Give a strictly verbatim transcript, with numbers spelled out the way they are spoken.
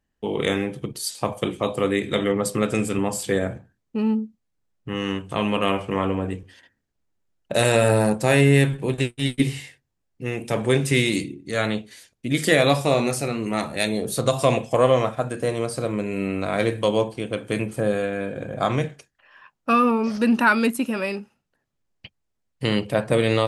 يعني انت كنت صحاب في الفترة دي قبل ما البسملة تنزل مصر يعني؟ مم. امم أول مرة أعرف المعلومة دي. آه طيب قولي لي. مم، طب وانتي يعني ليكي علاقة مثلا مع يعني صداقة مقربة مع حد تاني مثلا من عائلة باباكي غير بنت آه، عمك؟ اه، بنت عمتي كمان. مم، تعتبري انها